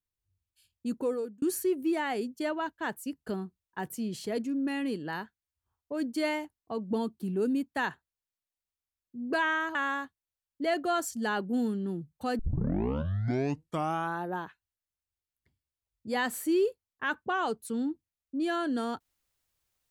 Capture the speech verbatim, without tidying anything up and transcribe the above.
Ìkòròdú sí V I jẹ́ wákàtí kan àti ìṣẹ́jú mẹ́rìnlá, ó jẹ́ ọgbọ̀n kìlómítà. Gba Lagos Lagoon kọjá lọ tààrà, yà sí apá ọ̀tún ní ọ̀nà